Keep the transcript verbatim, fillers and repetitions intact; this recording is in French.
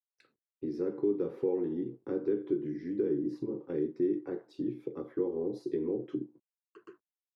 Isacco da Forlì, adepte du judaïsme, a été actif à Florence et Mantoue.